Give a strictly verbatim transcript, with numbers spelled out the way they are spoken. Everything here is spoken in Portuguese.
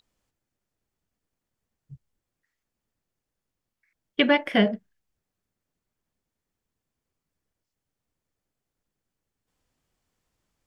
Que bacana.